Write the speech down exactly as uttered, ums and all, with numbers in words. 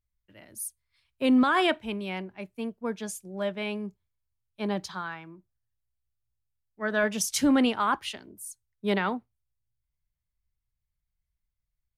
it is. In my opinion, I think we're just living in a time where there are just too many options, you know?